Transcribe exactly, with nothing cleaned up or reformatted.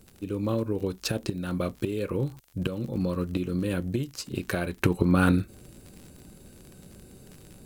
Odilo ma oruko cati namba abiro dong omoto odilo me abic i kare tuko man.